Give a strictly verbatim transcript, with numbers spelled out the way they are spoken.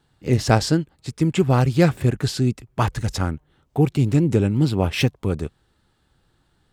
احساسن ز تم چھ واریاہ فرقہٕ سۭتۍ پتھ گژھان کوٚر تہنٛدین دلن منٛز وحشت پٲدٕ۔